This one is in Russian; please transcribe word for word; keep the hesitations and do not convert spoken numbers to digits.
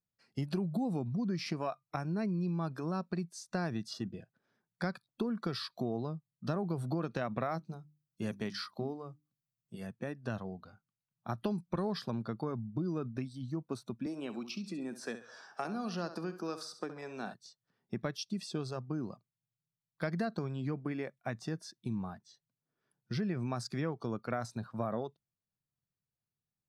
И другого будущего она не могла представить себе. Как только школа, дорога в город и обратно, и опять школа, и опять дорога. О том прошлом, какое было до ее поступления в учительницы, она уже отвыкла вспоминать и почти все забыла. Когда-то у нее были отец и мать. Жили в Москве около Красных ворот.